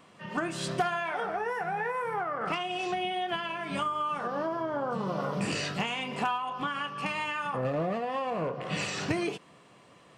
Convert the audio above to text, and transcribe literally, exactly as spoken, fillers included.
Rooster came in our yard and caught my cow.